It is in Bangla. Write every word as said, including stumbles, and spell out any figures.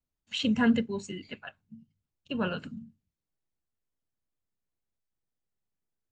সিদ্ধান্তে পৌঁছে দিতে পারবে। কি বলো তুমি?